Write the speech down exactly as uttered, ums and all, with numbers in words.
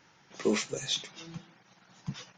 Proof West.